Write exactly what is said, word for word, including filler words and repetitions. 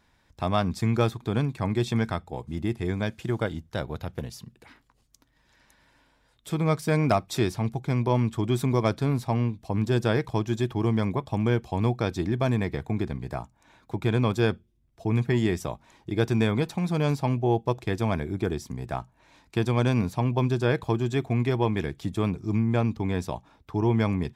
다만 증가 속도는 경계심을 갖고 미리 대응할 필요가 있다고 답변했습니다. 초등학생 납치, 성폭행범 조두순과 같은 성범죄자의 거주지 도로명과 건물 번호까지 일반인에게 공개됩니다. 국회는 어제 본회의에서 이 같은 내용의 청소년 성보호법 개정안을 의결했습니다. 개정안은 성범죄자의 거주지 공개 범위를 기존 읍면동에서 도로명 및